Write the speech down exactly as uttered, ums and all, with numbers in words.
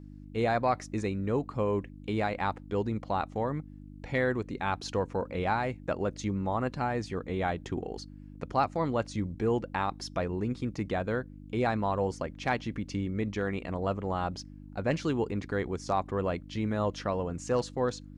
AIBox is a no-code A I app building platform paired with the App Store for A I that lets you monetize your A I tools. The platform lets you build apps by linking together A I models like ChatGPT, Midjourney, and Eleven Labs. Eventually will integrate with software like Gmail, Trello, and Salesforce,